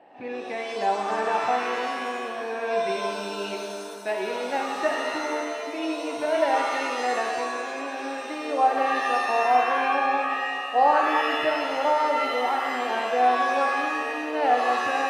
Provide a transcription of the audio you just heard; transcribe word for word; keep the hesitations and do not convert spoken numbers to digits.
الكيل وأنا خنزير فإن لم تأتوني به فلا كيل لكم بي ولا تقربون قالوا سنراود عنه أباه وإنا لسارقون